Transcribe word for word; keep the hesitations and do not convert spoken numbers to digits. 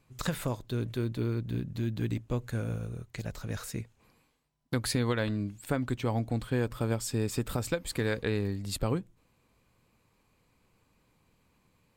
très fort de, de, de, de, de, de l'époque euh, qu'elle a traversée. Donc c'est voilà, une femme que tu as rencontrée à travers ces, ces traces-là, puisqu'elle elle est disparue.